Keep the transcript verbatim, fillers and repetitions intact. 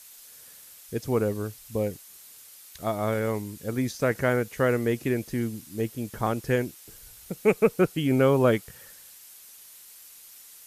it's whatever. But I, I um at least I kind of try to make it into making content. You know, like